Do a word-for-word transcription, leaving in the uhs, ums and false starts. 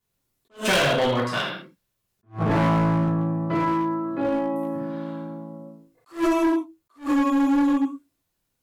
Let's try that one more time.